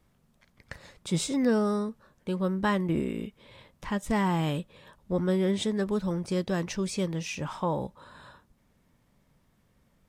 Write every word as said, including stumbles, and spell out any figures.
只是呢，灵魂伴侣他在我们人生的不同阶段出现的时候，